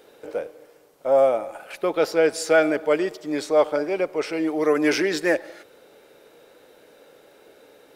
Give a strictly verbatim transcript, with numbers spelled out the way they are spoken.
Что касается социальной политики, не слабо повышение уровня жизни.